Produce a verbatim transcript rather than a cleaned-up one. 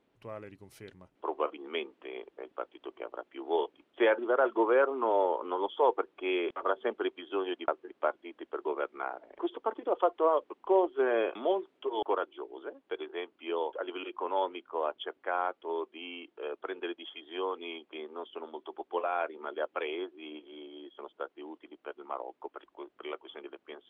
Attuale riconferma. Probabilmente è il partito che avrà più voti. Se arriverà al governo non lo so, perché avrà sempre bisogno di altri partiti per governare. Questo partito ha fatto cose molto coraggiose, per esempio a livello economico ha cercato di eh, prendere decisioni che non sono molto popolari, ma le ha presi, sono stati utili per il Marocco, per, per la questione delle pensioni.